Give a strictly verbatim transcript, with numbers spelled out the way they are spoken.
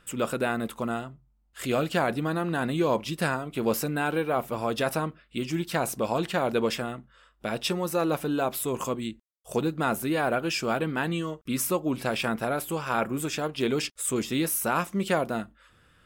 سولاخ دهنت کنم؟ خیال کردی منم ننه یابجیتم که واسه نر رفع حاجتم یه جوری کسب حال کرده باشم؟ بچه مزلف لب سرخابی، خودت مزه عرق شوهر منی و بیست تا قول تشن‌تر از تو هر روز و شب جلوش سجده سهو میکردن.